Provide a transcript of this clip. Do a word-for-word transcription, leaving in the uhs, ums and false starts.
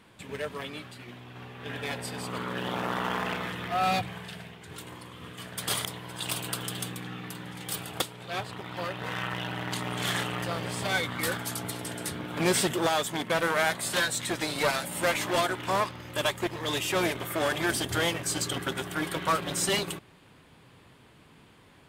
to whatever I need to into that system. Uh, last compartment is on the side here. And this allows me better access to the uh, fresh water pump that I couldn't really show you before. And here's the drainage system for the three compartment sink.